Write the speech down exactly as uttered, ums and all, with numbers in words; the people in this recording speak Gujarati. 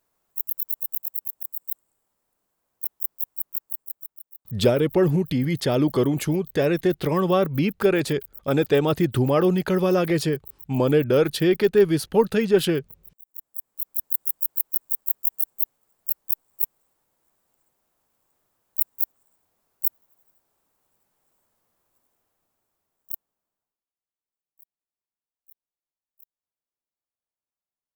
જ્યારે પણ હું ટીવી ચાલુ કરું છું, ત્યારે તે ત્રણ વાર બીપ કરે છે અને તેમાંથી ધૂમાડો નીકળવા લાગે છે. મને ડર છે કે તે વિસ્ફોટ થઈ જશે.